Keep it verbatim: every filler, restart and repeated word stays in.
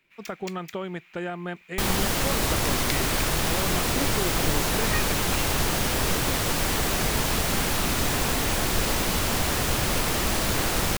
Valtakunnan toimittajamme Elmia Korsakoski on tutustunut